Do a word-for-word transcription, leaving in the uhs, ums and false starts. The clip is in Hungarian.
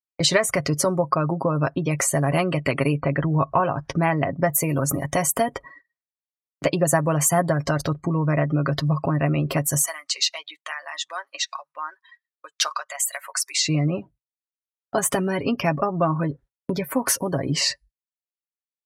és reszkető combokkal guggolva igyekszel a rengeteg réteg ruha alatt mellett becélozni a tesztet, de igazából a száddal tartott pulóvered mögött vakon reménykedsz a szerencsés együttállásban, és abban, hogy csak a tesztre fogsz pisilni, aztán már inkább abban, hogy ugye fogsz oda is.